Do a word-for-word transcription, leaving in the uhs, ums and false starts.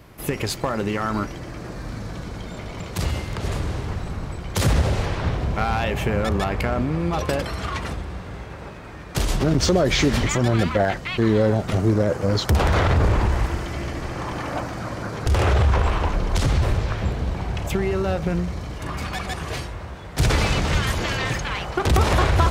thickest part of the armor. I feel like a Muppet. Then somebody shooting from in the back too. I don't know who that was. three eleven.